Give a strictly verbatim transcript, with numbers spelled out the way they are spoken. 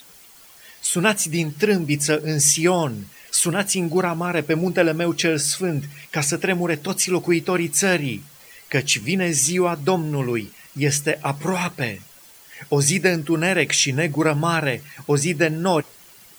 Sunați din trâmbiță în Sion, sunați în gura mare pe muntele meu cel sfânt, ca să tremure toți locuitorii țării, căci vine ziua Domnului, este aproape. O zi de întuneric și negură mare, o zi de nori